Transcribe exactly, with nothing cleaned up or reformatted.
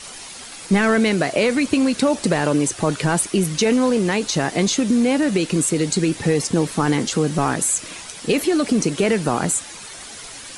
Now remember, everything we talked about on this podcast is general in nature and should never be considered to be personal financial advice. If you're looking to get advice,